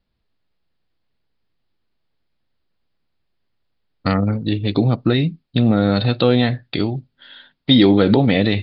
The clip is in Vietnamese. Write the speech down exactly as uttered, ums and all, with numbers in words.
À, vậy thì cũng hợp lý, nhưng mà theo tôi nha, kiểu ví dụ về bố mẹ đi,